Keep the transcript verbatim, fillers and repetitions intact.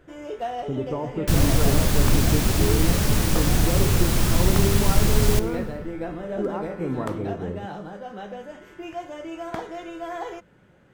So the golfer can be very much like a big area. Instead of just coloring why they're there, you ask them why they're there.